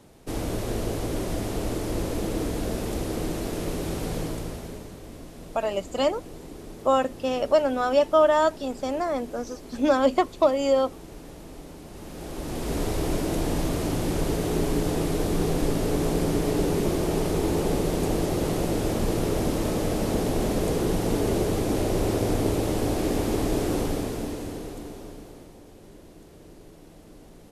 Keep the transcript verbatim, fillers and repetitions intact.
para el estreno, porque, bueno, no había cobrado quincena, entonces pues, no había podido.